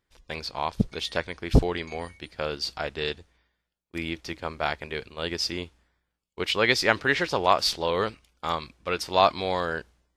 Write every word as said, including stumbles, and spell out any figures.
things off. There's technically forty more because I did leave to come back and do it in Legacy, which Legacy, I'm pretty sure it's a lot slower, um, but it's a lot more